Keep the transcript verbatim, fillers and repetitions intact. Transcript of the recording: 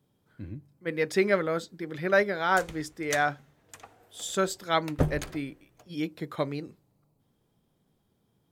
Mm-hmm. Men jeg tænker vel også, det er vel heller ikke rart, hvis det er så stramt, at det, I ikke kan komme ind.